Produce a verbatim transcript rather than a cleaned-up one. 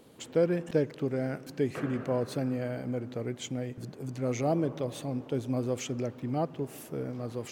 Cztery, te, które w tej chwili po ocenie merytorycznej wdrażamy, to są, to jest Mazowsze dla Klimatu w Mazowszu.